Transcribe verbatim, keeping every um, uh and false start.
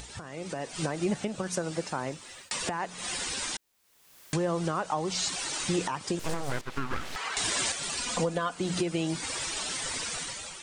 time, but ninety-nine percent of the time, that will not always be acting, will not be giving